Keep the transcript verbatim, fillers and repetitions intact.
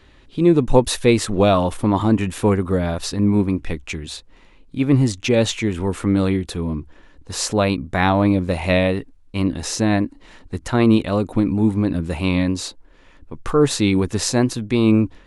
He knew the Pope's face well from a hundred photographs and moving pictures. Even his gestures were familiar to him. The slight bowing of the head in assent, the tiny eloquent movement of the hands. But Percy, with the sense of being